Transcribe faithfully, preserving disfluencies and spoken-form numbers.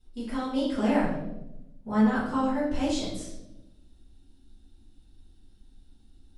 You call me Clara. Why not call her Patience?